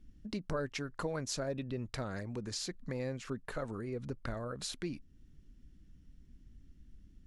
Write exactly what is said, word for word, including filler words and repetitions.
departure coincided in time with the sick man's recovery of the power of speech.